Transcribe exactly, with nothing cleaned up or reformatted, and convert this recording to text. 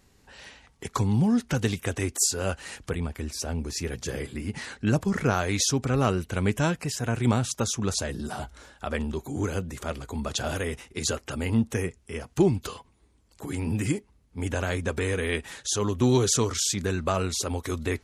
E con molta delicatezza, prima che il sangue si raggeli, la porrai sopra l'altra metà che sarà rimasta sulla sella, avendo cura di farla combaciare esattamente e appunto. Quindi mi darai da bere solo due sorsi del balsamo che ho detto